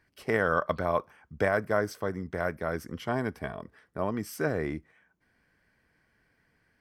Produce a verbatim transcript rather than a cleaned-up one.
care about bad guys fighting bad guys in Chinatown. Now, let me say,